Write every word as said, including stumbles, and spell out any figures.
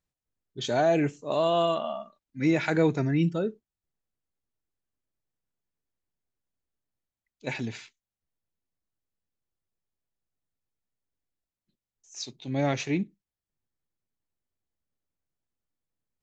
مش عارف، اه مية حاجة وتمانين طيب. احلف. ستمية وعشرين.